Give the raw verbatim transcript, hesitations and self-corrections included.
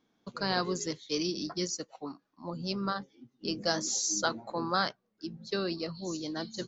imodoka yabuze feri igeze ku Muhima igasakuma ibyo yahuye nabyo byose